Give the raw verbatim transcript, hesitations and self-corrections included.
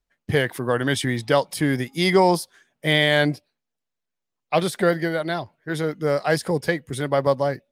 pick for Gardner Minshew. He's dealt to the Eagles, and I'll just go ahead and get it out now. Here's a, the ice cold take presented by Bud Light.